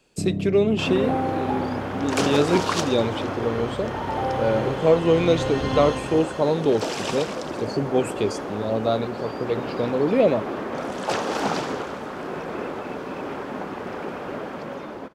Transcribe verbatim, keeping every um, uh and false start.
Sekiro'nun şeyi Miyazaki'ydi yanlış hatırlamıyorsam. Ee, o tarz oyunlar işte Dark Souls falan da olsun işte. İşte full boss kestin. Yani daha hani ufak tefek düşmanlar oluyor ama